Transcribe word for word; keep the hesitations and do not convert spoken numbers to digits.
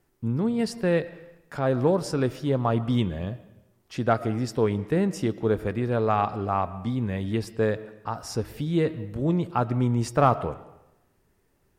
nu este ca lor să le fie mai bine, ci dacă există o intenție cu referire la, la bine, este a, să fie buni administratori.